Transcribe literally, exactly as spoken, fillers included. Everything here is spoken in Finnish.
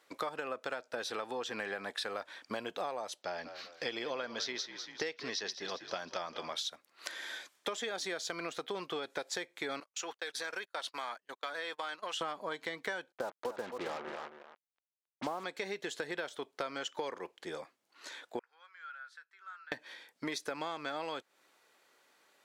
kahdella perättäisellä vuosineljänneksellä mennyt alaspäin, eli olemme siis teknisesti ottaen taantumassa. Tosiasiassa minusta tuntuu, että Tsekki on suhteellisen rikas maa, joka ei vain osaa oikein käyttää potentiaalia. Maamme kehitystä hidastuttaa myös korruptio. Kun huomioidaan se tilanne, mistä maamme aloittaa,